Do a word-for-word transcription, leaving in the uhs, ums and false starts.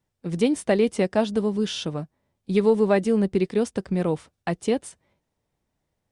В день столетия каждого высшего его выводил на перекресток миров отец